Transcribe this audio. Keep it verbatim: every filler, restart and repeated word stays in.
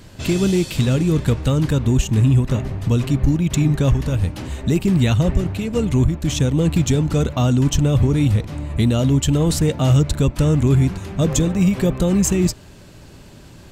केवल एक खिलाड़ी और कप्तान का दोष नहीं होता, बल्कि पूरी टीम का होता है। लेकिन यहाँ पर केवल रोहित शर्मा की जमकर आलोचना हो रही है। इन आलोचनाओं से आहत कप्तान रोहित अब जल्दी ही कप्तानी से इस